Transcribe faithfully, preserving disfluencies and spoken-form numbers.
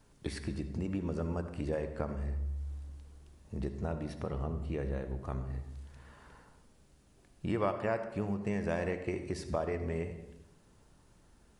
इसकी जितनी भी मजम्मत की जाए कम है, जितना भी इस पर गम किया जाए वो कम है। ये वाक़यात क्यों होते हैं? ज़ाहिर है कि इस बारे में